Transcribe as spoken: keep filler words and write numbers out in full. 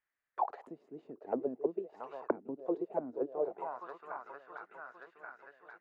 Pokud chceš slyšet, nebo povíš, nebo tvořit nás ve tvorbě.